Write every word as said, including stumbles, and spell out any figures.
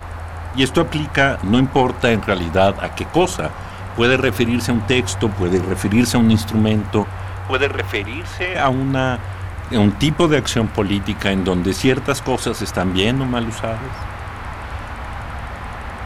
Y esto aplica, no importa en realidad a qué cosa. Puede referirse a un texto, puede referirse a un instrumento, puede referirse a, una, a un tipo de acción política en donde ciertas cosas están bien o mal usadas.